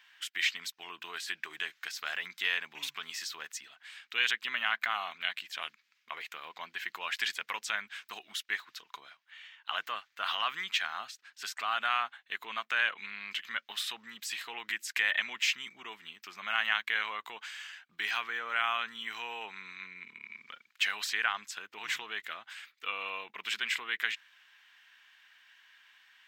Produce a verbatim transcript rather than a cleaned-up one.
úspěšným z pohledu toho, jestli dojde ke své rentě nebo hmm. splní si svoje cíle. To je, řekněme, nějaká, nějaký třeba, abych to jo, kvantifikoval, čtyřicet procent toho úspěchu celkového. Ale ta, ta hlavní část se skládá jako na té, řekněme, osobní, psychologické, emoční úrovni, to znamená nějakého jako behaviorálního čehosi rámce toho člověka, to, protože ten člověk každý